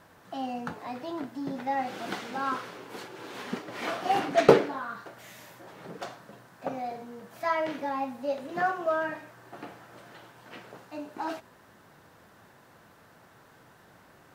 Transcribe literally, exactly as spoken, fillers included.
And I think these are the blocks. And the blocks. And sorry guys, there's no more. And up.